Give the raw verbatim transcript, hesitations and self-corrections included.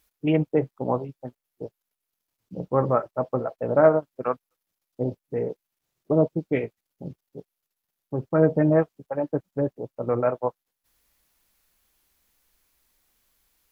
clientes, como dicen, este, de acuerdo acá pues la pedrada, pero este, bueno, sí que este, pues puede tener diferentes precios a lo largo